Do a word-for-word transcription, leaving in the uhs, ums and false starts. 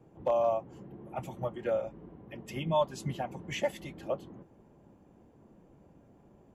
war einfach mal wieder ein Thema, das mich einfach beschäftigt hat.